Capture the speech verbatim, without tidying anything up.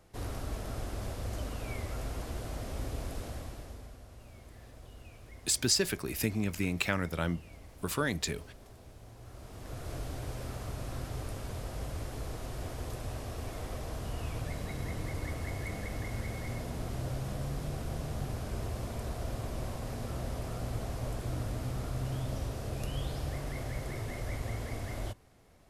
Specifically, thinking of the encounter that I'm referring to.